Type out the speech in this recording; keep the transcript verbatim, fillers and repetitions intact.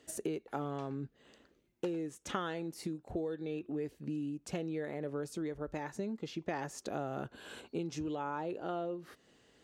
It um, is time to coordinate with the ten-year anniversary of her passing, because she passed uh, in July of